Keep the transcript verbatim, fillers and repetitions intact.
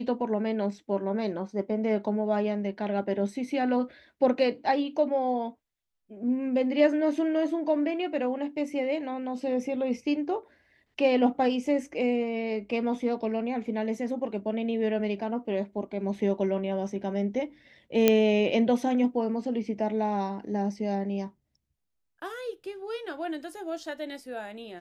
por lo menos, por lo menos, depende de cómo vayan de carga, pero sí, sí, a lo, porque ahí como mm, vendrías, no es un, no es un convenio, pero una especie de, no, no sé decirlo distinto, que los países eh, que hemos sido colonia, al final es eso, porque ponen iberoamericanos, pero es porque hemos sido colonia básicamente, eh, en dos años podemos solicitar la, la ciudadanía. Ay, qué bueno. Bueno, entonces vos ya tenés ciudadanía.